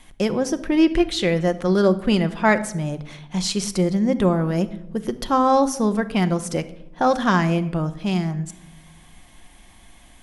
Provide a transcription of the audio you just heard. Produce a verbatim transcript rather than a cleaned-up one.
It was a pretty picture that the little Queen of Hearts made as she stood in the doorway with the tall silver candlestick held high in both hands.